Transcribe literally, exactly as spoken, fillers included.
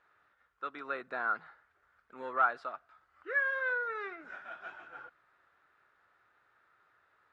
They'll be laid down, and we'll rise up. Yay!